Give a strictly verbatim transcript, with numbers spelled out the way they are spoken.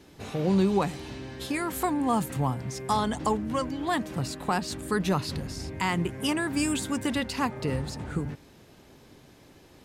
whole new way. Hear from loved ones on a relentless quest for justice and interviews with the detectives who